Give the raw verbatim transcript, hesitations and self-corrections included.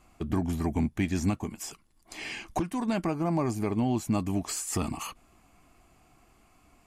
друг с другом перезнакомиться. Культурная программа развернулась на двух сценах.